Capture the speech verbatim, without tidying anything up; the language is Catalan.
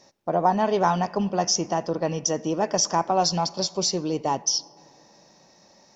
però van arribar a una complexitat organitzativa que escapa a les nostres possibilitats.